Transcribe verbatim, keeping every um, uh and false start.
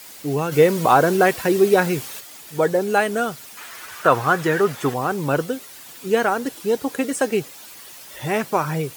उहा गेम ॿारनि लाइ ठाही वई आहे, वॾनि लाइ न। तव्हां जहिड़ो जुवान मर्द इहा रांदि कीअं थो खेॾे सघे? हैफ़ आहे।